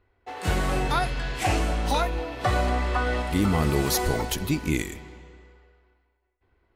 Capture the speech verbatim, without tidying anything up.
gehmallos punkt de